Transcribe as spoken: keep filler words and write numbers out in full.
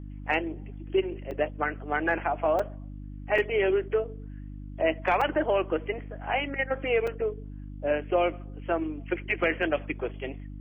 and within that one one and a half hours, I'll be able to uh, cover the whole questions. I may not be able to uh, solve some fifty percent of the questions.